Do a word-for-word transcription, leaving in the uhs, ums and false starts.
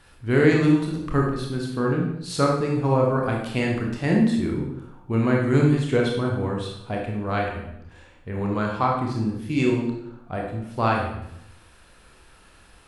Very little to the purpose, Miss Vernon. Something, however, I can pretend to. When my groom has dressed my horse, I can ride him. And when my hawk is in the field, I can fly him.